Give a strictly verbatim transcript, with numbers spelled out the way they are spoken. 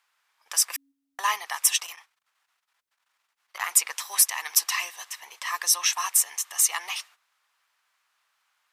und das Gefühl, alleine dazustehen. Der einzige Trost, der einem zuteil wird, wenn die Tage so schwarz sind, dass sie an Nächten